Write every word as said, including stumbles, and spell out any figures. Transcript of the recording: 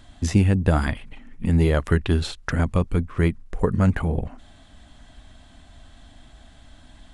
He had died in the effort to strap up a great portmanteau.